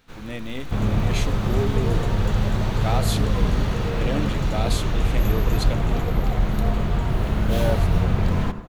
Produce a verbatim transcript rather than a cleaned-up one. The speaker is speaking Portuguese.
o Nenê, o Nenê chocou e o Cássio, o grande Cássio, defendeu o Cris Campeão. É,